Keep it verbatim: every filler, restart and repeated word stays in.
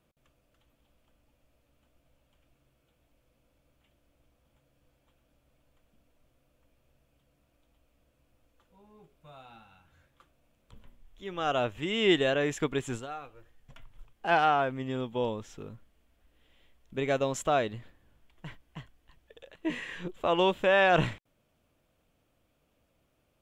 Opa! Que maravilha, era isso que eu precisava. Ah, menino bonso. Brigadão style. Falou, fera.